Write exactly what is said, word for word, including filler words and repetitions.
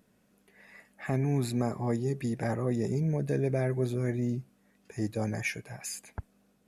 هنوز معایبی برای این مدل برگزاری پیدا نشده است.